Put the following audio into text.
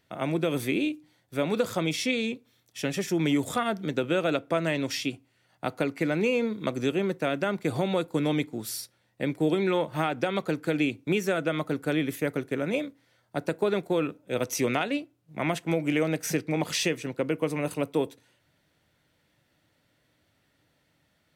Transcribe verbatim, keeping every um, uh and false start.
העמוד הרביעי, והעמוד החמישי, שאני חושב שהוא מיוחד, מדבר על הפן האנושי. הכלכלנים מגדירים את האדם כהומו אקונומיקוס, הם קוראים לו האדם הכלכלי. מי זה האדם הכלכלי לפי הכלכלנים? אתה קודם כל רציונלי, ממש כמו גיליון אקסל, כמו מחשב שמקבל כל הזמן החלטות.